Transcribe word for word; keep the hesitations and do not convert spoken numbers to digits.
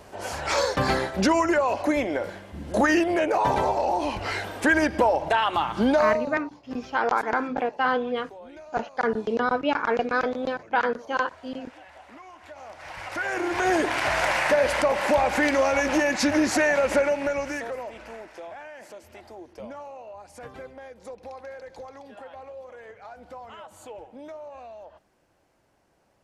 Giulio! Queen! Queen no! Filippo! Dama! No! Arriva in Pisa la Gran Bretagna, la Scandinavia, Alemagna, Francia, il... Fermi! Che sto qua fino alle dieci di sera se non me lo dicono! Sostituto! Eh? Sostituto! No! A sette e mezzo può avere qualunque valore, Antonio! Asso! No!